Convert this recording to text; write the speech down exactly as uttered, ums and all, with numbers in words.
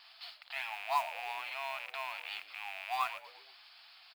Then what will you do if you won?